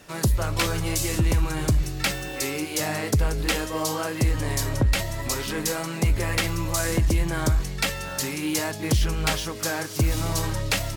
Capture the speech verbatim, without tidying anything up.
Мы с тобой неделимы, и я это две половины. Мы живем и горим воедино, ты и я пишем нашу картину.